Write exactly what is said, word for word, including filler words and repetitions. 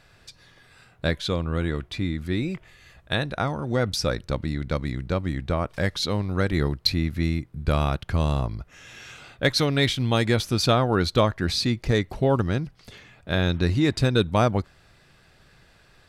X Zone Radio T V, and our website, w w w dot x zone radio t v dot com. X Zone Nation, my guest this hour is Doctor C K Quarterman, and uh, he attended Bible